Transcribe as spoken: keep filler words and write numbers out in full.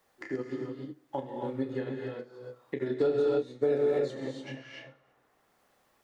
Curie en est nommé directeur et le dote d'une nouvelle appellation de son chercheur.